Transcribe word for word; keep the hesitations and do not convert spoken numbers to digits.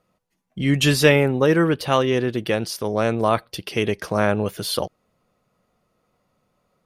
Ujizane later retaliated against the landlocked Takeda clan with assault.